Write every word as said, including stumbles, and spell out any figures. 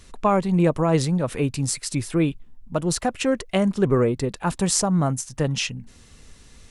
part in the uprising of eighteen sixty-three, but was captured and liberated after some months' detention.